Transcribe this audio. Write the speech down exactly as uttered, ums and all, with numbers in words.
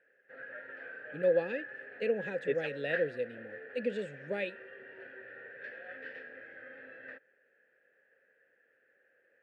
You know why? They don't have to it's, write letters anymore. They could just write